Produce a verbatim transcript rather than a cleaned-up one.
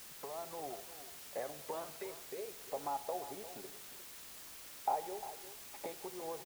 O plano era um plano perfeito para matar o Hitler. Aí eu fiquei curioso.